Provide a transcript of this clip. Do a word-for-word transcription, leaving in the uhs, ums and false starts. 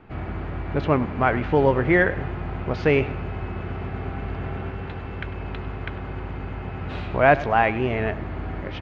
This one might be full over here. We'll see. Well, that's laggy, ain't it?